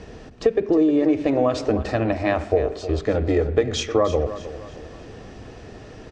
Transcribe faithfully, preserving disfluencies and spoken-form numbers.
Typically, anything less than ten and a half volts is going to be a big struggle.